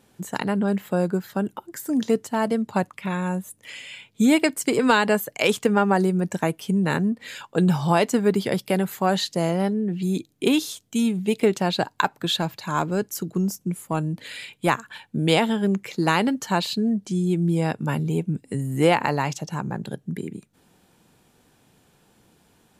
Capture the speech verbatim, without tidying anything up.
zu einer neuen Folge von Ochsenglitter, dem Podcast. Hier gibt's wie immer das echte Mama-Leben mit drei Kindern und heute würde ich euch gerne vorstellen, wie ich die Wickeltasche abgeschafft habe zugunsten von ja mehreren kleinen Taschen, die mir mein Leben sehr erleichtert haben beim dritten Baby.